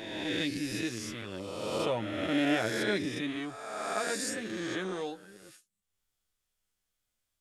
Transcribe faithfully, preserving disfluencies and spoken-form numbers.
So, I mean, yeah, it's going to continue. I just think in general,